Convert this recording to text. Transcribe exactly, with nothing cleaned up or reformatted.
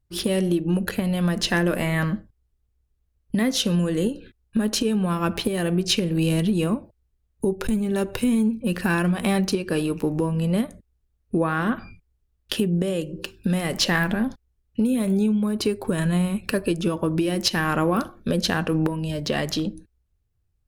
kia lib mukene macalo en. Nacimuli ma tye mwaka pyera abicel wiye aryo openyo lapeny i kare ma en tye ka yubo bongine war ki beg me acata ni anyimwa tye kwene ka kijoko biacarawa me cato bongi ajaji.